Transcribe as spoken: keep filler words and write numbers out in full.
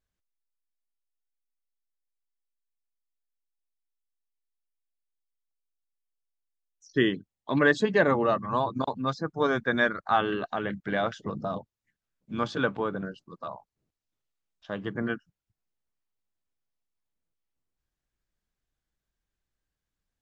Sí, hombre, eso hay que regularlo, ¿no? No, no se puede tener al, al empleado explotado. No se le puede tener explotado. O sea, hay que tener...